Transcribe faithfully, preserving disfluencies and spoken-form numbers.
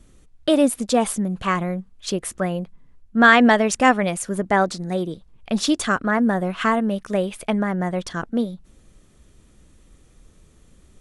It is the Jessamine pattern, she explained. My mother's governess was a Belgian lady, and she taught my mother how to make lace, and my mother taught me.